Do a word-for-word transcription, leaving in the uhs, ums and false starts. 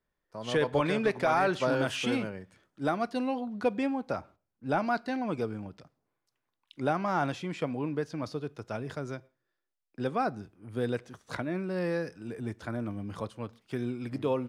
שבונים לקהל שהוא נשי, למה אתם לא מגבים אותה? למה אתם לא מגבים אותה? למה האנשים שאמורים בעצם לעשות את התהליך הזה לבד, ולהתחנן, להתחנן למחאות, כאילו לגדול,